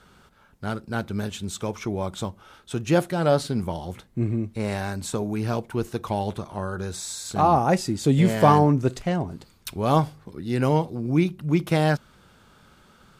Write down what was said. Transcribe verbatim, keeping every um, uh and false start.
not not to mention Sculpture Walk. So so Jeff got us involved, mm-hmm. and so we helped with the call to artists. And, ah, I see. So you and, found the talent. Well, you know, we we cast